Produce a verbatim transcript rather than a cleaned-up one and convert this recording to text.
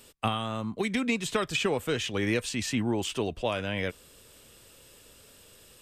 Um, we do need to start the show officially. The F C C rules still apply. Now you got